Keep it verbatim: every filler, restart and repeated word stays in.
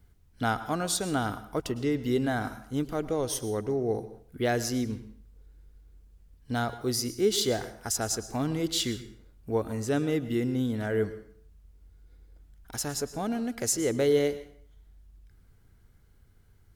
Na ɔno so na ɔtɔ da ebien na nyimpa dɔɔso wɔ do wɔ wiadze yi mu. Na ozi Asia asasepɔn no ekyir wɔ ndzɛmba ebien ne nyinara mu. Asasepɔn no ne kɛse yɛ bɛyɛ